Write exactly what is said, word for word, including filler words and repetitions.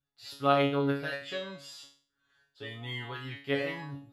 displayed all the connections, so you knew what you're getting.